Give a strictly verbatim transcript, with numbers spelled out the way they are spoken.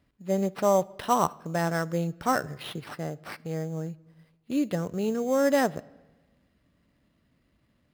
Then it's all talk about our being partners, she said sneeringly. You don't mean a word of it.